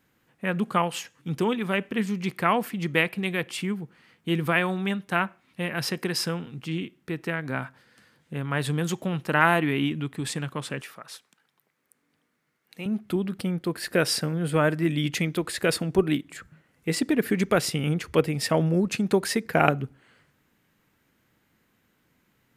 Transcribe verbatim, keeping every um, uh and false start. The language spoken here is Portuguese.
é, do cálcio. Então ele vai prejudicar o feedback negativo e ele vai aumentar é, a secreção de P T H. É mais ou menos o contrário aí do que o Cinecal sete faz. Nem tudo que é intoxicação em usuário de lítio é intoxicação por lítio. Esse perfil de paciente, o potencial multi-intoxicado,